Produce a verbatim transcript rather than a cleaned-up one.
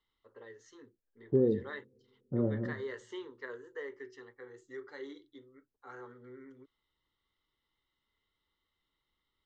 atrás, assim, meio coisa de Sei. herói. Eu fui Aham. cair assim, que as ideias que eu tinha na cabeça. E eu caí e a